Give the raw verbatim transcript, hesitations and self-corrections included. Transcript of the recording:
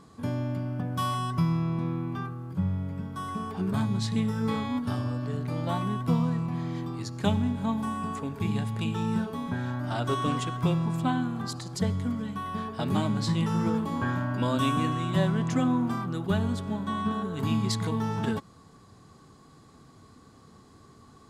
My mama's hero, our little army boy, is coming home from P F P O. Have a bunch of purple flowers to decorate our mama's hero. Morning in the aerodrome, the weather's warmer, he is colder.